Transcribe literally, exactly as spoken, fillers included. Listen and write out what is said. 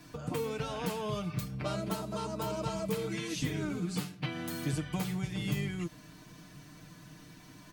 Put on my, my, my, my, my boogie shoes, just a boogie with you.